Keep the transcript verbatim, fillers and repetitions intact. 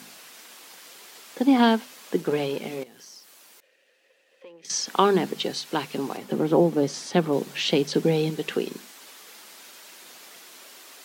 Then you have the grey areas. Things are never just black and white. There was always several shades of grey in between.